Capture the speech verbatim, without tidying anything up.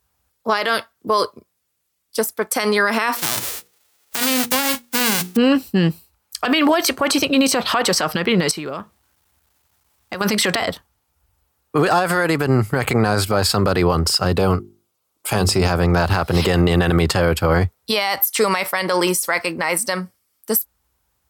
Why don't, well, just pretend you're a half? I mean, why? Mm-hmm. I mean, why do, why do you think you need to hide yourself? Nobody knows who you are. Everyone thinks you're dead. I've already been recognized by somebody once. I don't fancy having that happen again in enemy territory. Yeah, it's true. My friend Elise recognized him. This